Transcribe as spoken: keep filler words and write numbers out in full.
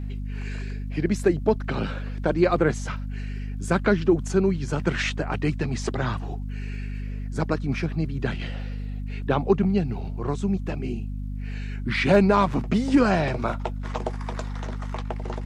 Kdybyste ji potkal, tady je adresa. Za každou cenu ji zadržte a dejte mi zprávu. Zaplatím všechny výdaje. Dám odměnu, rozumíte mi? Žena v bílém!